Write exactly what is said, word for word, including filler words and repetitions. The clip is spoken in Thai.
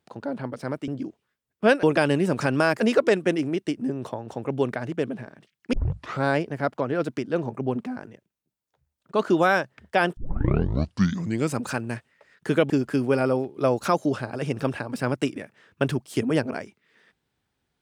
ของการทำประชามติอยู่เพราะฉะนั้นกระบวนการนึงที่สำคัญมากอันนี้ก็เป็นเป็นอีกมิตินึงของของกระบวนการที่เป็นปัญหาท้ายนะครับก่อนที่เราจะปิดเรื่องของกระบวนการเนี่ยก็คือว่าการอันนี้ก็สำคัญนะคือคือคือเวลาเราเราเข้าคูหาและเห็นคำถามประชามติเนี่ยมันถูกเขียนว่าอย่างไร